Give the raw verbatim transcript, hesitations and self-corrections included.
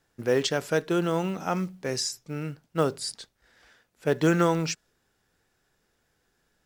welcher Verdünnung am besten nutzt. Verdünnung